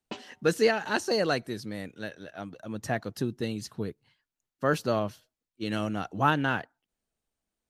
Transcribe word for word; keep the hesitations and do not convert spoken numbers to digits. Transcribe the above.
But see, I, I say it like this, man. I'm, I'm gonna tackle two things quick. First off, you know, not why not